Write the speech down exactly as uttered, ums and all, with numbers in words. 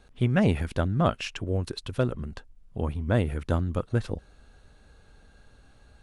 He may have done much towards its development, or he may have done but little.